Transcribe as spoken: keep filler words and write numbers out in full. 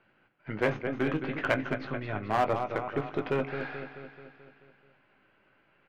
Im Westen bildet die Grenze zu Myanmar das zerklüftete